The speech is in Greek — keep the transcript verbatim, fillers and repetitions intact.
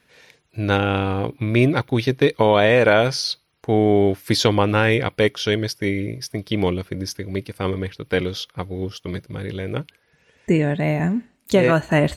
να μην ακούγεται ο αέρας που φυσομανάει απ' έξω. Είμαι στη, στην Κίμολα αυτή τη στιγμή και θα είμαι μέχρι το τέλος Αυγούστου με τη Μαριλένα. Τι ωραία. Και ε, εγώ θα έρθω